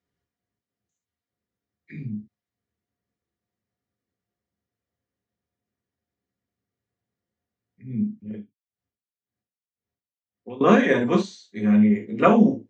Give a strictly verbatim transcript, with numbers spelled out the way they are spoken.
إمم، والله يعني بُص، يعني لو